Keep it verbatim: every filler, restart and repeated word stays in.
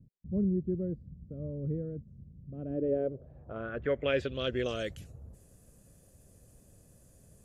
Morning YouTubers, so here it's about eight A M Uh, at your place it might be like